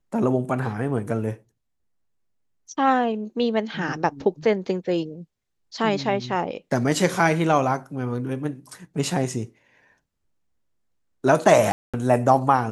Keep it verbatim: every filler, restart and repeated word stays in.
แต่ละวงปัญหาไม่เหมือนกันเลยใช่มีปัญอืหาแบบทุกเจนมจริงๆใช่อืมใช่ใช่แต่ไม่ใช่ค่ายที่เรารักมันมันมันไม่ใช่สิแล้วแต่มันแรนดอมมาก